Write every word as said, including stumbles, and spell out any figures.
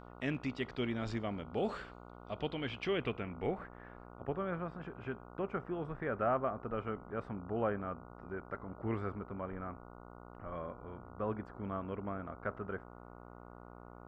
entite, ktorý nazývame Boh, a potom je, že čo je to ten Boh, a potom je vlastne, že, že to, čo filozofia dáva, a teda, že ja som bol aj na takom kurze, sme to mali na uh, v Belgicku, na, normálne na katedre